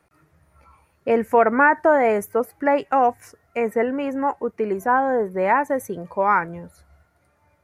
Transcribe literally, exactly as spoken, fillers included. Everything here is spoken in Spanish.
El formato de estos play-offs es el mismo utilizado desde hace cinco años.